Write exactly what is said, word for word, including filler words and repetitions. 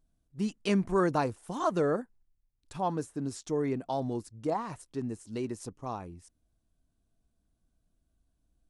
The emperor thy father? Thomas the Nestorian almost gasped in this latest surprise.